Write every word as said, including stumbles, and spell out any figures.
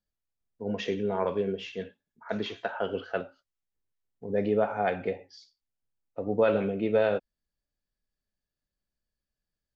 وهم شايلين العربية ماشيين، محدش يفتحها غير خلف. وده جه باعها على الجاهز. أبوه بقى لما جه بقى